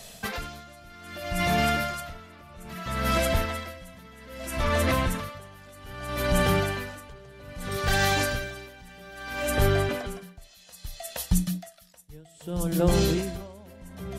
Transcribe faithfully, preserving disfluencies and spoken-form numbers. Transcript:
Yo solo vivo